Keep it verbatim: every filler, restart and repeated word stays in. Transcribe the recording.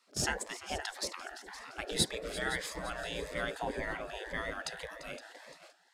sense the hint of a stutter. Like, you speak very fluently, very coherently, very articulately.